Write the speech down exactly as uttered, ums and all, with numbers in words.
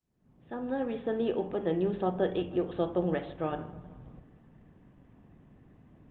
Sumner recently opened a new Salted Egg Yolk Sotong restaurant